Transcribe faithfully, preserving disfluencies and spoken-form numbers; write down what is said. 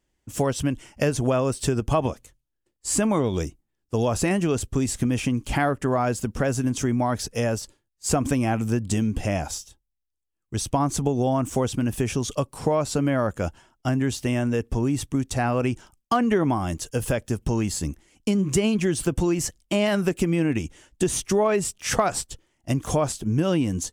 enforcement as well as to the public. Similarly, the Los Angeles Police Commission characterized the president's remarks as something out of the dim past. Responsible law enforcement officials across America understand that police brutality undermines effective policing, endangers the police and the community, destroys trust, and costs millions